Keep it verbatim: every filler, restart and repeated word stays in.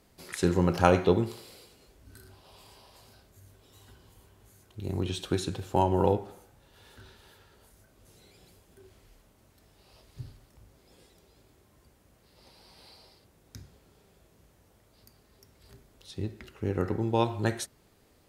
still for metallic dubbing. Again, we just twisted to form a rope. See it, create our dubbing ball. Next,